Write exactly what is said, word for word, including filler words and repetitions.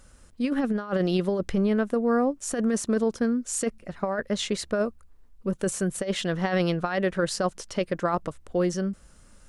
"You have not an evil opinion of the world?" said Miss Middleton, sick at heart as she spoke, with the sensation of having invited herself to take a drop of poison.